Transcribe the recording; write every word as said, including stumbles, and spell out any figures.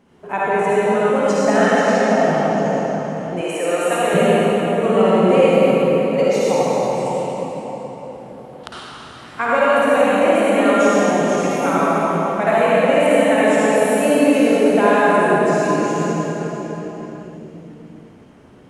apresenta uma quantidade de dados. Nesse lançamento, o pronome teve três pontos. Agora você vai desenhar os pontos de falta para representar os possíveis resultados obtidos.